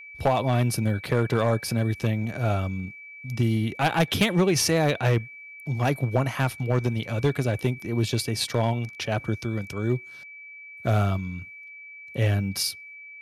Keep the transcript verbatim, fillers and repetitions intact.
plot lines and their character arcs and everything. Um, the I, I can't really say I, I like one half more than the other because I think it was just a strong chapter through and through. Um, and